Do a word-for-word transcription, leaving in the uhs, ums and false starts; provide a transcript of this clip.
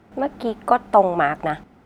เมื่อกี้ก็ตรงมาร์กนะ